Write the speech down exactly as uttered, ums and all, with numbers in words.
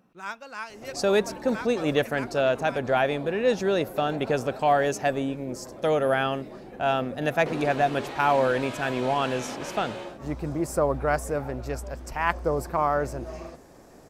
So it's completely different uh, type of driving, but it is really fun because the car is heavy. You can throw it around, um, and the fact that you have that much power anytime you want is, is fun. You can be so aggressive and just attack those cars, and